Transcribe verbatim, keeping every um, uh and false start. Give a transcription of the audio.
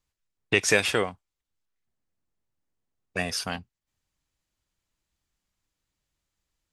que que você achou? Tem isso, né?